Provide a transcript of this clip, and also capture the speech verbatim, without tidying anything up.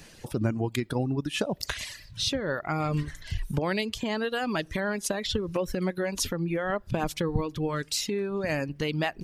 and then we'll get going with the show. Sure. Um, born in Canada. My parents actually were both immigrants from Europe after World War Two, and they met